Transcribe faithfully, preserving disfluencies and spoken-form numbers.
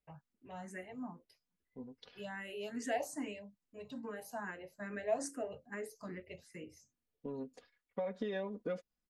mas é remoto. Uhum. E aí eles receiam. Muito bom essa área. Foi a melhor escolha, a escolha que ele fez. Uhum. Fala que eu, eu